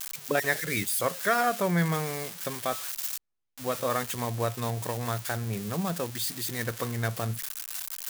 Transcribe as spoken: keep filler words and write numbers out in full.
Banyak resort kah atau memang tempat buat orang cuma buat nongkrong, makan, minum atau bis di sini ada penginapan?